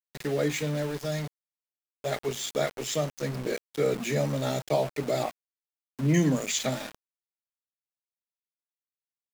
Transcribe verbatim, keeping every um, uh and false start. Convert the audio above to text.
circulation and everything. That was that was something that uh, Jim and I talked about numerous times.